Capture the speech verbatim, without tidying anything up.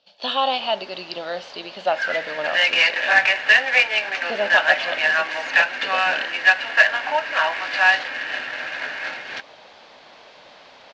thought I had to go to university because that's what everyone else was doing. Because I thought that's what was expected of me.